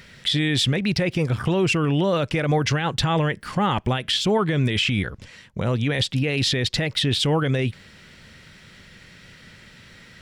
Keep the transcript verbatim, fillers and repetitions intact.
is maybe taking a closer look at a more drought-tolerant crop like sorghum this year. Well, U S D A says Texas sorghum may